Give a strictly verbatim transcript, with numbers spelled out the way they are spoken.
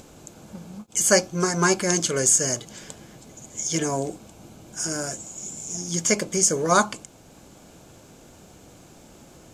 Mm-hmm. It's like my, Michelangelo said, you know, uh, you take a piece of rock